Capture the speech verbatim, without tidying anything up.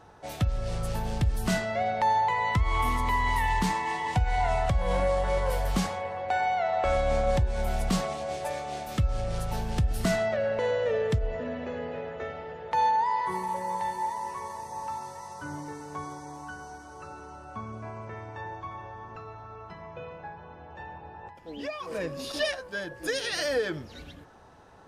Yo man, shit man, damn!